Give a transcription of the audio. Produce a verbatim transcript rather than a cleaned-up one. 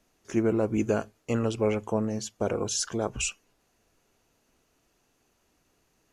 describe la vida en los barracones para los esclavos.